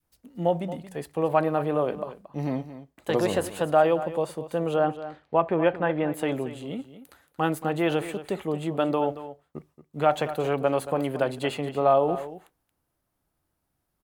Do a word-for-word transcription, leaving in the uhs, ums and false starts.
Moby Dick, to jest polowanie na wieloryba. Mhm. Te gry się sprzedają po prostu tym, że łapią jak najwięcej ludzi, mając nadzieję, że wśród tych ludzi będą gracze, którzy będą skłonni wydać dziesięć dolarów,